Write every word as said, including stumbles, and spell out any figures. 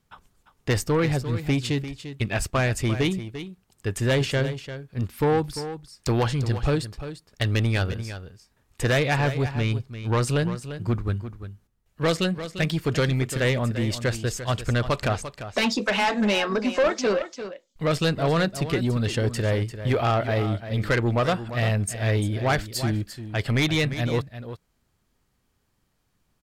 Their story has been featured in Aspire T V, The Today Show, and Forbes, The Washington Post, and many others. Today I have with me Rosalind Goodwin. Rosalind, thank you for joining me today on the Stressless Entrepreneur Podcast. Thank you for having me. I'm looking forward to it. Rosalind, I wanted to get you on the show today. You are an incredible mother and a wife to a comedian and also